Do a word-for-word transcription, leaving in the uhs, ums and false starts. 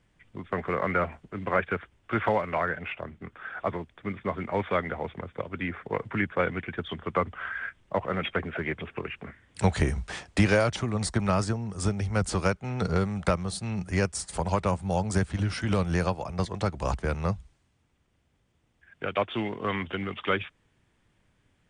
sozusagen an der, im Bereich der P V-Anlage entstanden. Also zumindest nach den Aussagen der Hausmeister. Aber die Polizei ermittelt jetzt und wird dann auch ein entsprechendes Ergebnis berichten. Okay. Die Realschule und das Gymnasium sind nicht mehr zu retten. Ähm, da müssen jetzt von heute auf morgen sehr viele Schüler und Lehrer woanders untergebracht werden, ne? Ja, dazu ähm, werden wir uns gleich